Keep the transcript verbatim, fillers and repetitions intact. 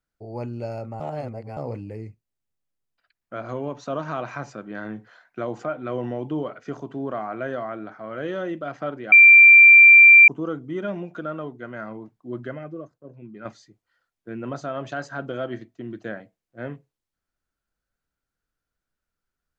ولا معايا مجاعة ولا ايه؟ هو بصراحة على حسب يعني. لو ف... لو الموضوع فيه خطورة عليا وعلى اللي حواليا يبقى فردي. خطورة كبيرة ممكن أنا والجماعة، والجماعة دول أختارهم بنفسي، لأن مثلا أنا مش عايز حد غبي في التيم بتاعي، فاهم؟